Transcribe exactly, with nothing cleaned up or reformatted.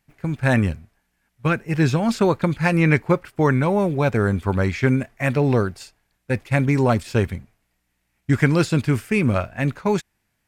companion. But it is also a companion equipped for NOAA weather information and alerts that can be life-saving. You can listen to FEMA and Coast